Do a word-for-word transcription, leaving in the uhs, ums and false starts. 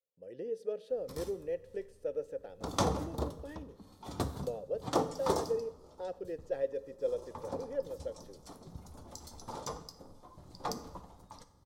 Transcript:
मैले यस वर्ष मेरो नेटफ्लिक्स सदस्यतामा पाएँ नि। म अब चिन्ता नगरी आफूले चाहे जति चलचित्रहरू हेर्न सक्छु।